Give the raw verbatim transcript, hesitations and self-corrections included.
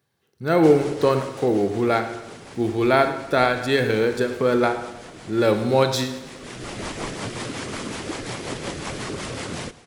Ne wò ŋutɔ kɔ wò ʋu la, ʋu la ta dziehe ɣedzeƒe la le mɔ dzi.